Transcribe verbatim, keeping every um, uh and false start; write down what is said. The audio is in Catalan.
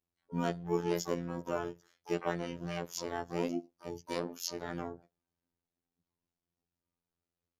No et burles del meu dol, que quan el meu serà vell, el teu serà nou.